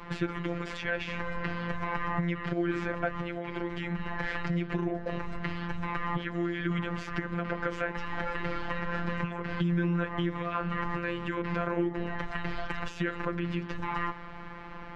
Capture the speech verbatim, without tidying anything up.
Все в нем из чаще, ни пользы от него другим, ни проку. Его и людям стыдно показать, но именно Иван найдет дорогу, всех победит.